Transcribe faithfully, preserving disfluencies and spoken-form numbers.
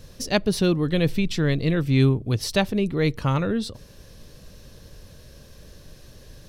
This episode, we're going to feature an interview with Stephanie Gray Connors.